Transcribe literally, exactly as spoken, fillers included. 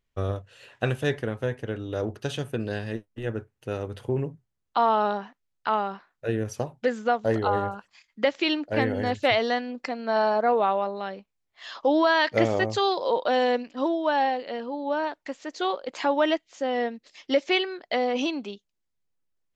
آه، انا فاكر انا فاكر ال... واكتشف ان هي بت... بتخونه. اه اه ايوه صح. بالضبط. ايوه ايوه اه ده فيلم ايوه كان ايوه صح. فعلا كان روعة والله. هو قصته اه آم، هو هو قصته تحولت آم، لفيلم آه، هندي.